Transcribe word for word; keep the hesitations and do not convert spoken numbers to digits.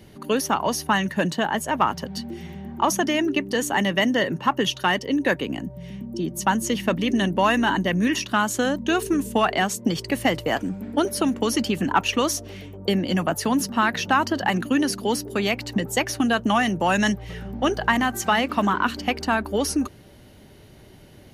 größer ausfallen könnte als erwartet. Außerdem gibt es eine Wende im Pappelstreit in Göggingen. Die zwanzig verbliebenen Bäume an der Mühlstraße dürfen vorerst nicht gefällt werden. Und zum positiven Abschluss: Im Innovationspark startet ein grünes Großprojekt mit sechshundert neuen Bäumen und einer zwei Komma acht Hektar großen